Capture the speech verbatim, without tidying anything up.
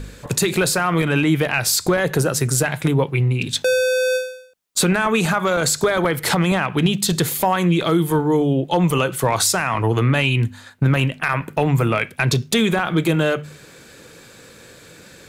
Particular sound, we're going to leave it as square because that's exactly what we need. So now we have a square wave coming out. We need to define the overall envelope for our sound, or the main, the main amp envelope. And to do that, we're going to